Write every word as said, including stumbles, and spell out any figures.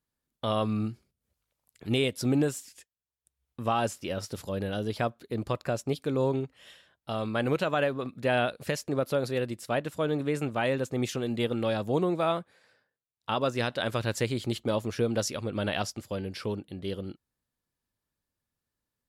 Ähm, nee, zumindest war es die erste Freundin. Also ich habe im Podcast nicht gelogen. Ähm, meine Mutter war der, der festen Überzeugung, es wäre die zweite Freundin gewesen, weil das nämlich schon in deren neuer Wohnung war. Aber sie hatte einfach tatsächlich nicht mehr auf dem Schirm, dass ich auch mit meiner ersten Freundin schon in deren